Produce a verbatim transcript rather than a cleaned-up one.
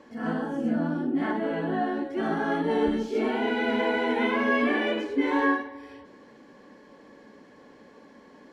'Cause you're never gonna change.